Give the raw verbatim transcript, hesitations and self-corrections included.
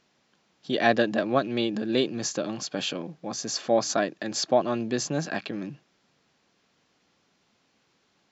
he added that what made the late Mister Ng special was his foresight and spot on business acumen